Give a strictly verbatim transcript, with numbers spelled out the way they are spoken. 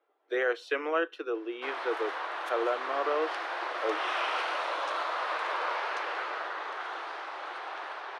They are similar to the leaves of the calameros of